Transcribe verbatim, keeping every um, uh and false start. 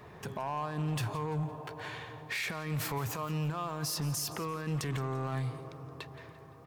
With awe and hope, shine forth on us in splendid light.